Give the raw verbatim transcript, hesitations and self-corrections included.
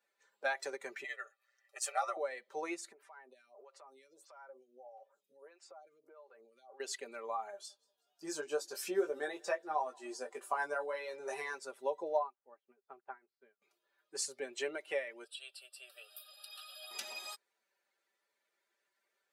back to the computer. It's another way police can find out what's on the other side of a wall or inside of a building without risking their lives. These are just a few of the many technologies that could find their way into the hands of local law enforcement sometime soon. This has been Jim McKay with G T T V.